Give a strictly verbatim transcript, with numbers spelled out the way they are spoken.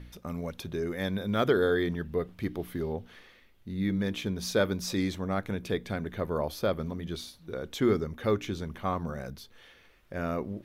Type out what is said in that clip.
on what to do. And another area in your book, People Fuel, you mentioned the seven C's. We're not going to take time to cover all seven. Let me just, uh, two of them, coaches and comrades. Uh,